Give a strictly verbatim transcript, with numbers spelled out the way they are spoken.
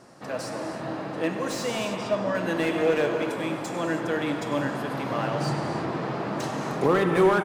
Tesla. And we're seeing somewhere in the neighborhood of between two hundred thirty and two hundred fifty miles. We're in Newark.